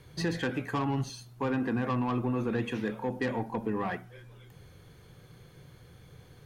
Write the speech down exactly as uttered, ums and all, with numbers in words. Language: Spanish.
Licencias Creative Commons pueden tener o no algunos derechos de copia o copyright.